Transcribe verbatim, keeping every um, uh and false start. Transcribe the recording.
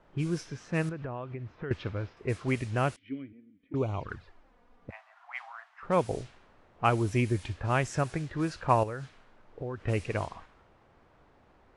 He was to send the dog in search of us if we did not join him in two hours. And if we were in trouble, I was either to tie something to his collar or take it off.